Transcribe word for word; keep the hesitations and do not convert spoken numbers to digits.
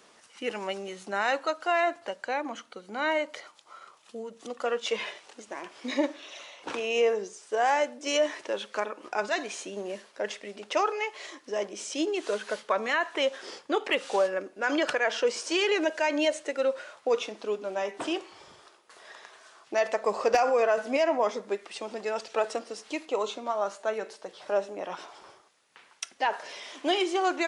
Фирма не знаю какая, такая, может кто знает. Ну, короче, не знаю. И сзади тоже, а сзади синие. Короче, впереди черные, сзади синие, тоже как помятые. Ну, прикольно. На мне хорошо сели, наконец-то, говорю, очень трудно найти. Наверное, такой ходовой размер, может быть, почему-то на девяносто процентов скидки очень мало остается таких размеров. Так, ну и взяла две